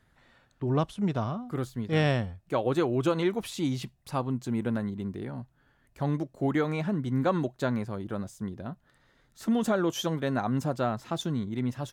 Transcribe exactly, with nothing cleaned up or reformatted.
놀랍습니다. 그렇습니다. 예. 그러니까 어제 오전 일곱 시 이십사 분쯤 일어난 일인데요. 경북 고령의 한 민간 목장에서 일어났습니다. 스무 살로 추정되는 암사자 사순이, 이름이 사순